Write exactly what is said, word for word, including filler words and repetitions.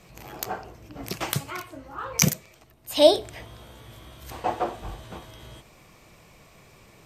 Tape.